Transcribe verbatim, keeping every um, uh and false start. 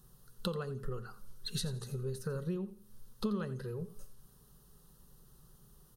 tot l'any plora. Si Sant Silvestre riu, tot l'any riu.